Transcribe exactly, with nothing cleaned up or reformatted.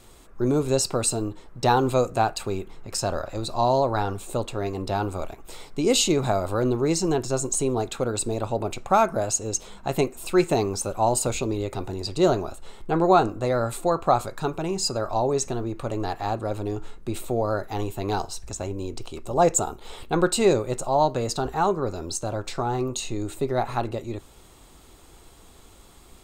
remove this person, downvote that tweet, et cetera. It was all around filtering and downvoting. The issue, however, and the reason that it doesn't seem like Twitter's made a whole bunch of progress is, I think, three things that all social media companies are dealing with. Number one, they are a for-profit company, so they're always going to be putting that ad revenue before anything else because they need to keep the lights on. Number two, it's all based on algorithms that are trying to figure out how to get you to